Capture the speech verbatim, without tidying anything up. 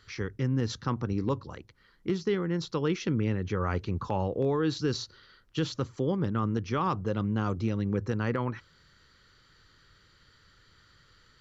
in this company look like? Is there an installation manager I can call, or is this just the foreman on the job that I'm now dealing with and I don't